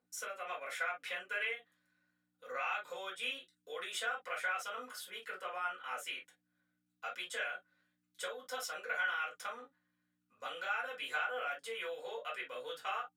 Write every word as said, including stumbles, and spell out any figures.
सहस्रतमवर्षाभ्यन्तरे राघोजी ओडिशा प्रशासनं स्वीकृतवान् आसीत्। अपि च चौथसङ्ग्रहणार्थं बंगाल बिहार राज्ययोः अपि बहुधा